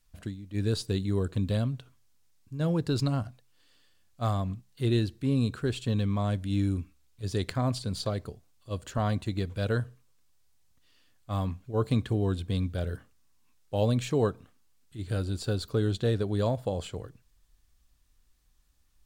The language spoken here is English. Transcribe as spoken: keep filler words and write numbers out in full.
after you do this that you are condemned? No, it does not. Um, it is being a Christian, in my view, is a constant cycle of trying to get better, um, working towards being better, falling short, because it says clear as day that we all fall short.